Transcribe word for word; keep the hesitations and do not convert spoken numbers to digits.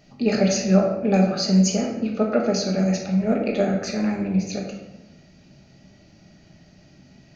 Y ejerció la docencia y fue profesora de español y redacción administrativa.